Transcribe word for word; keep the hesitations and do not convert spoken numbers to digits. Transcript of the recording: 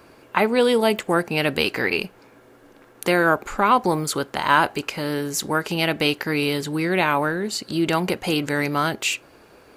I really liked working at a bakery. There are problems with that because working at a bakery is weird hours. You don't get paid very much.